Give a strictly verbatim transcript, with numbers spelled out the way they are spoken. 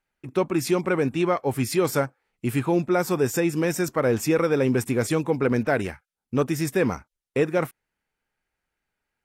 dictó prisión preventiva oficiosa y fijó un plazo de seis meses para el cierre de la investigación complementaria. Notisistema. Edgar